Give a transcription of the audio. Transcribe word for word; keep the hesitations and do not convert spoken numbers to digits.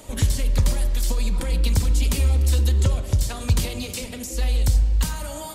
Take a breath before you break and put your ear up to the door. Tell me, can you hear him saying?